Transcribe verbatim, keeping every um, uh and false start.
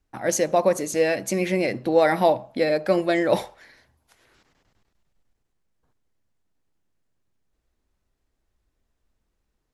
而且包括姐姐经历深也多，然后也更温柔。